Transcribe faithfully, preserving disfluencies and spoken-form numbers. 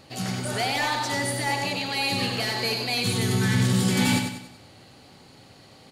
They all just suck anyway, we got Big Mason.